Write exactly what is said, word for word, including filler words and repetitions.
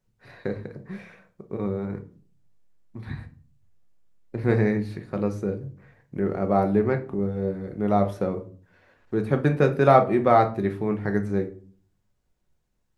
و- ماشي خلاص. نبقى بعلمك ونلعب سوا. بتحب انت تلعب ايه بقى على التليفون، حاجات زي؟